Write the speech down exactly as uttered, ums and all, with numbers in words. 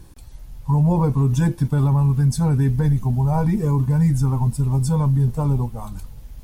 Promuove progetti per la manutenzione dei beni comunali e organizza la conservazione ambientale locale.